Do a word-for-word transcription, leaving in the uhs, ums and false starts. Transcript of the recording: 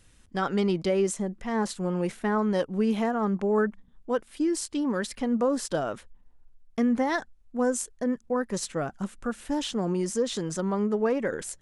Not many days had passed when we found that we had on board what few steamers can boast of, and that was an orchestra of professional musicians among the waiters.